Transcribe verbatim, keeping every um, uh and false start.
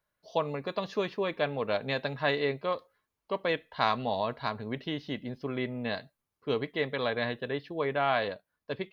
คนมันก็ต้องช่วย ๆ กันหมดอะ เนี่ยทางไทยเองก็ ก็ไปถามหมอ ถามถึงวิธีฉีดอินซูลินเนี่ย เผื่อพี่เกมเป็นไร ทางไทยจะได้ช่วยได้อะ แต่พี่